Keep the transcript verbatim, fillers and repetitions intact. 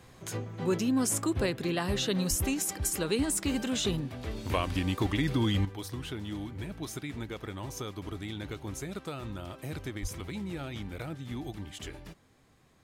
Bodimo skupaj pri lajšanju stisk slovenskih družin. Vabljeni k ogledu in poslušanju neposrednega prenosa dobrodelnega koncerta na R T V Slovenija in Radiu Ognjišče.